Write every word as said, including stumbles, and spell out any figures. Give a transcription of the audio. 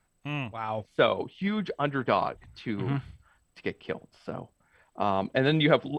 Mm. Wow. So huge underdog to mm-hmm. to get killed. So, um, and then you have